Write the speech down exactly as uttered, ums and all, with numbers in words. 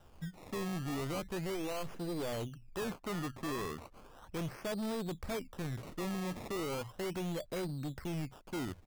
Susie, at the whole loss of the egg, burst into tears, when suddenly the pike came swimming ashore, holding the egg between its teeth.